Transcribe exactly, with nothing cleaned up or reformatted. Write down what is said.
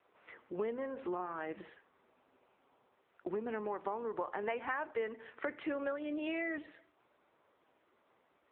women's lives, women are more vulnerable, and they have been for two million years.